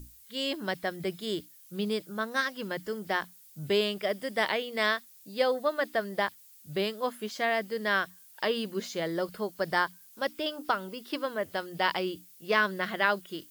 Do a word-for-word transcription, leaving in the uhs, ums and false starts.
ꯒꯤ ꯃꯇꯝꯗꯒꯤ ꯃꯤꯅꯤꯠ ꯃꯉꯥꯒꯤ ꯃꯇꯨꯡꯗ ꯕꯦꯡꯛ ꯑꯗꯨꯗ ꯑꯩꯅ ꯌꯧꯕ ꯃꯇꯝꯗ ꯕꯦꯡꯛ ꯑꯣꯐꯤꯁꯔ ꯑꯗꯨꯅ ꯑꯩꯕꯨ ꯁꯦꯜ ꯂꯧꯊꯣꯛꯄꯗ ꯃꯇꯦꯡ ꯄꯥꯡꯕꯤꯈꯤꯕ ꯃꯇꯝꯗ ꯑꯩ ꯌꯥꯝꯅ ꯍꯔꯥꯎꯈꯤ ꯫